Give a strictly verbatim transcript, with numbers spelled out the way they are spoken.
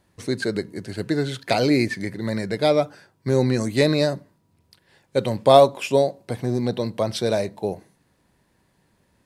της επίθεσης. Καλή η συγκεκριμένη εντεκάδα με ομοιογένεια για τον ΠΑΟΚ στο παιχνίδι με τον Πανσεραϊκό.